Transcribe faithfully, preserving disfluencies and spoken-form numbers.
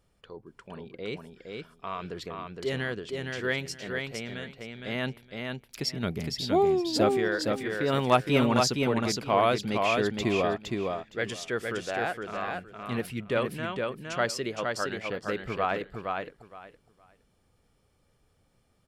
October twenty-eighth. Um, there's gonna um, be dinner, there's dinner, drinks, drinks, entertainment, and and casino games. Casino games. So if you're so if you're feeling lucky and want to support a good cause, make sure to uh, to uh, register for that. For that. Um, and if you don't know, Tri-City Health Partnership, they provide provide provide.